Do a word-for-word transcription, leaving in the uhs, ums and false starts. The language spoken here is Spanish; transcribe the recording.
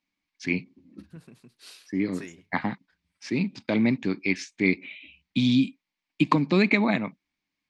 Sí. Sí, o s Sí. ajá. Sí, totalmente. Este, y y con todo y que, bueno